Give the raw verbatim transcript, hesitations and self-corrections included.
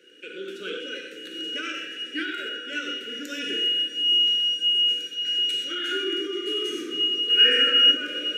Hold it tight. Got it! Got it! Yeah, where's your laser? All right, move, move, move! Laser!